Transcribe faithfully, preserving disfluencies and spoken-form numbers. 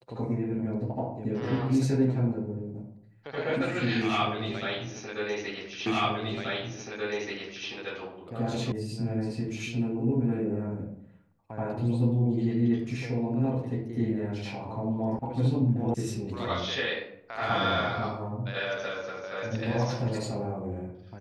Kafamı devirmiyordum. At diye. Lisedeyken de böyle. Abinin sayısını da neyse yetmiş. Abinin sayısını da neyse yetmişinde de doldu. Gerçi neredeyse yetmişinde dolu bile yani. Hayatımızda bu yedi yetmiş olanlar da tek değil yani. Şakan var. Bak mesela Murat kesinlikle. Murat şey. Haa. Evet evet evet. Evet. Murat mesela abi.